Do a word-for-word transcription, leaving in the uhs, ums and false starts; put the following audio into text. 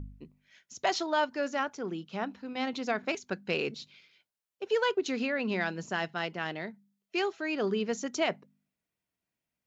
Special love goes out to Lee Kemp, who manages our Facebook page. If you like what you're hearing here on the Sci-Fi Diner, feel free to leave us a tip.